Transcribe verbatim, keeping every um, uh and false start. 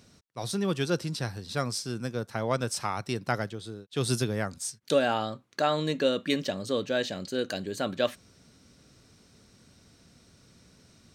老师，你有没有觉得这听起来很像是那个台湾的茶店，大概就是就是这个样子？对啊，刚刚那个边讲的时候，我就在想，这个感觉上比较